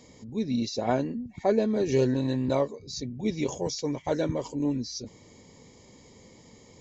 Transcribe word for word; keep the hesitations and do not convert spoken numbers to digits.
Deg wid yesɛan ḥala-ma jehlen-nneɣ seg wid ixuṣṣen ḥala-ma xnunesen.